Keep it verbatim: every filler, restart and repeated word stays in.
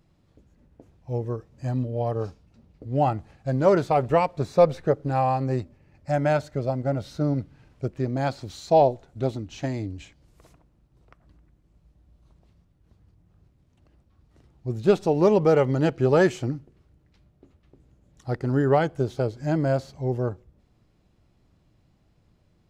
over m water one. And notice I've dropped the subscript now on the ms because I'm going to assume that the mass of salt doesn't change. With just a little bit of manipulation, I can rewrite this as ms over